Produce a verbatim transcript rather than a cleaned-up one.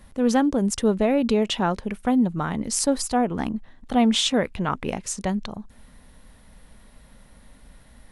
The resemblance to a very dear childhood friend of mine is so startling that I am sure it cannot be accidental.